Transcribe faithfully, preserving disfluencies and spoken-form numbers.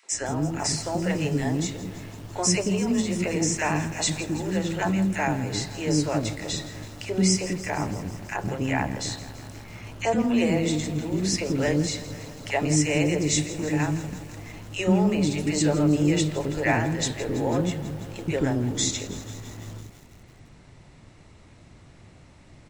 A sombra reinante, conseguíamos diferenciar as figuras lamentáveis e exóticas que nos cercavam, agoniadas. Eram mulheres de duro semblante que a miséria desfigurava e homens de fisionomias torturadas pelo ódio e pela angústia.